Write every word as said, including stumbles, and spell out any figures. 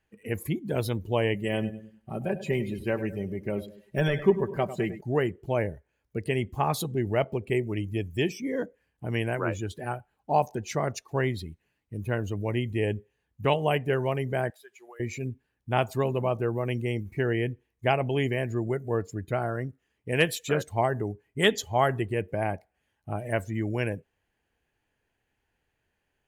If he doesn't play again, uh, that changes everything because – and then Cooper Kupp's a great player. But can he possibly replicate what he did this year? I mean, that right. was just out, off the charts crazy in terms of what he did. Don't like their running back situation. Not thrilled about their running game, period. Got to believe Andrew Whitworth's retiring. And it's just right. hard to – it's hard to get back uh, after you win it.